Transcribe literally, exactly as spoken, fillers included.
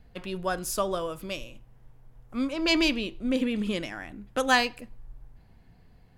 might be one solo of me. Maybe, maybe, maybe me and Aaron. But, like,